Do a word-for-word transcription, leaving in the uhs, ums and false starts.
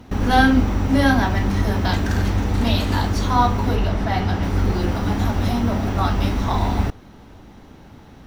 เริ่มเรื่องอะมันคือแบบเมย์อะชอบคุยกับแฟนตอนกลางคืนแล้วมันทำให้หนูนอนไม่พอ